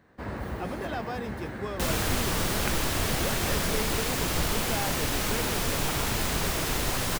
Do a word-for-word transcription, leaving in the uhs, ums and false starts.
Abin da labarin ke koyarwa shi ne yadda ake yi da kuka da